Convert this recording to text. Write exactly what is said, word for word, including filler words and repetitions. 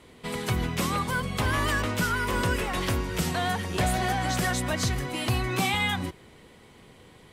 Если ты ждешь больших перемен,